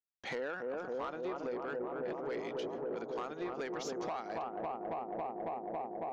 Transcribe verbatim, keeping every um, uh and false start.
pair of the quantity of labor and wage with the quantity of labor supplied